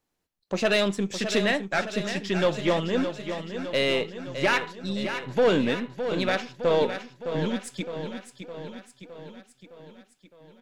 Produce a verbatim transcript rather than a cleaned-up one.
posiadającym przyczynę, tak, czy przyczynowionym, e, jak i wolnym, ponieważ to ludzki, ludzki, ludzki, ludzki, ludzki